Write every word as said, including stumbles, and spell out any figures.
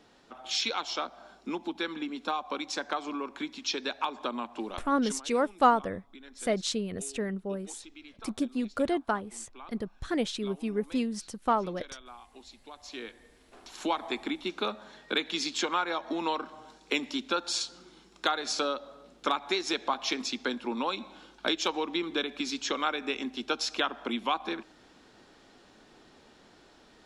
Și așa, nu putem limita apariția cazurilor critice de altă natură. Promised your father, said she in a stern voice, to give you good advice and to punish you if you refused to follow it. O situație foarte critică, rechiziționarea unor entități care să trateze pacienții pentru noi. Aici vorbim de rechiziționare de entități chiar private.